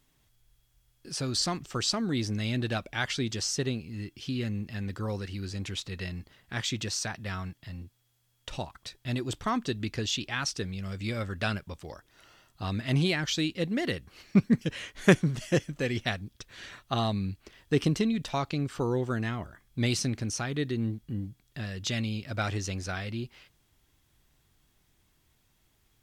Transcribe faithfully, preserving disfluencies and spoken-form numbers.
so some for some reason they ended up actually just sitting. He and and the girl that he was interested in actually just sat down and talked, and it was prompted because she asked him, you know, have you ever done it before? Um, and he actually admitted that he hadn't. Um, they continued talking for over an hour. Mason confided in uh, Jenny about his anxiety.